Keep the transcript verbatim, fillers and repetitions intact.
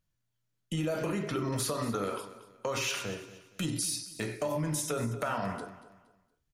Il abrite le mont Sonder, Ochre, Pitts et Ormiston Pound.